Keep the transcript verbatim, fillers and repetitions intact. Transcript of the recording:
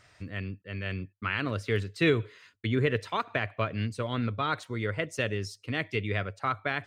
and and then my analyst hears it too. But you hit a talkback button. So on the box where your headset is connected, you have a talkback